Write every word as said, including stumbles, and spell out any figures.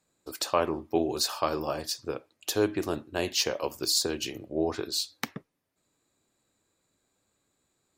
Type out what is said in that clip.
of tidal bores highlight the turbulent nature of the surging waters.